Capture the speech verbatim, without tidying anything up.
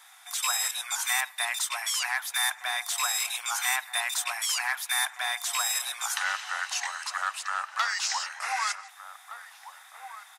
Swag in my snapback swag, snap, snapback swag in my snapback swag, snap, snapback swag in my snapback swag, snap, snapback swag.